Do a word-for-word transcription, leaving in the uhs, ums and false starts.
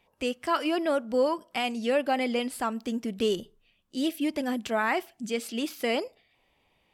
Take out your notebook and you're gonna learn something today. If you tengah drive, just listen